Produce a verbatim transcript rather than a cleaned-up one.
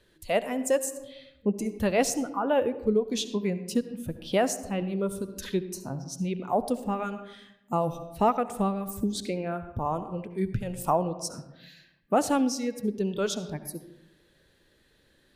einsetzt und die Interessen aller ökologisch orientierten Verkehrsteilnehmer vertritt. Also es neben Autofahrern auch Fahrradfahrer, Fußgänger, Bahn- und Ö P N V-Nutzer. Was haben Sie jetzt mit dem Deutschlandtag zu tun?